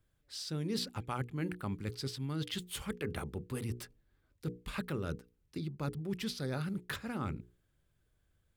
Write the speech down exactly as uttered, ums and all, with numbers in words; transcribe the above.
سٲنس apartment complexes منٛز چھ ژھۄٹہٕ ڈبہٕ بٔرتھ تہٕ پھكہٕ لد تہٕ یہ بدبو چھ سیاحن كھران ۔